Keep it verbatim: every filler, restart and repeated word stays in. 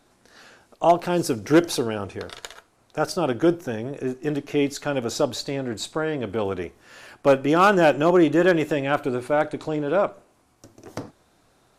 All kinds of drips around here. That's not a good thing. It indicates kind of a substandard spraying ability. But beyond that, nobody did anything after the fact to clean it up.